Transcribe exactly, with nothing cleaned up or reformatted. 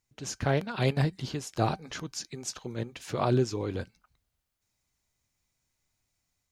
Gibt es kein einheitliches Datenschutzinstrument für alle Säulen.